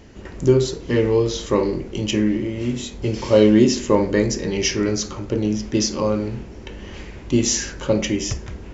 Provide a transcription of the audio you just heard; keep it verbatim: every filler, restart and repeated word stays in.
those arose from injuries enquiries from banks and insurance companies based on these countries